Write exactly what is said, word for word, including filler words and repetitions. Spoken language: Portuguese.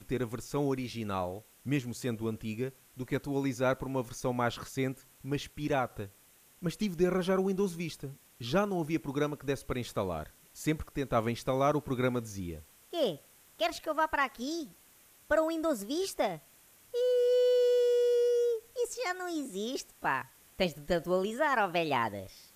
ter a versão original, mesmo sendo antiga, do que atualizar por uma versão mais recente, mas pirata. Mas tive de arranjar o Windows Vista. Já não havia programa que desse para instalar. Sempre que tentava instalar, o programa dizia: "Quê? Queres que eu vá para aqui? Para o Windows Vista? Ih, isso já não existe, pá. Tens de te atualizar, ó velhadas."